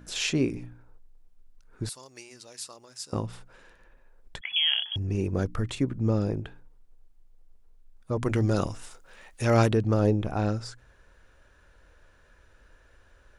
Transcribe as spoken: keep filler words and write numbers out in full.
It's she who saw me as I saw myself. To me, my perturbed mind opened her mouth ere I did mind to ask.